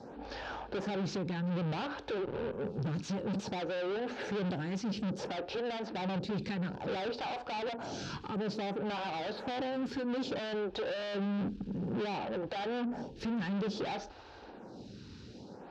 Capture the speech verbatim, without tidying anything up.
Das habe ich sehr gerne gemacht. Und zwar sehr vierunddreißig mit zwei Kindern. Es war natürlich keine leichte Aufgabe, aber es war auch immer eine Herausforderung für mich. Und ähm, ja, und dann fing eigentlich erst